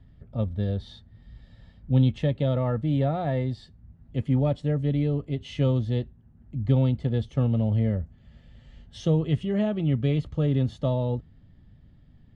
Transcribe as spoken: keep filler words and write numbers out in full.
of this. When you check out R V Eyes, if you watch their video, it shows it going to this terminal here. So if you're having your base plate installed